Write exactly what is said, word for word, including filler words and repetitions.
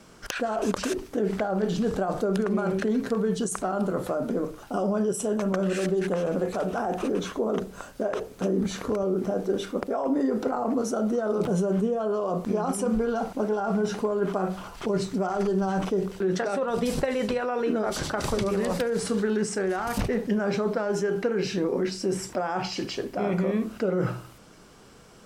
Tá, estava no trato, viu, Martim, que eu vi de Spandra, Fábio. Aonde você não me lembra de cantar a escola, a escola, a escola. Eu me pravo za delo, za delo. Ja sam bila u glavnoj školi, pa poštvaljinaki. Čak su roditelji djelali, no, kako je bilo? Roditelji su bili seljaki i naš otac je tržio, už se s praščiće, tako, mm-hmm. tr.